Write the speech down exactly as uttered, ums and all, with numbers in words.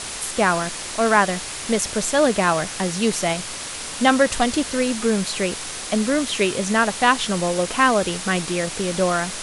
Gower, or rather, Miss Priscilla Gower, as you say. Number twenty-three Broome Street, and Broome Street is not a fashionable locality, my dear Theodora.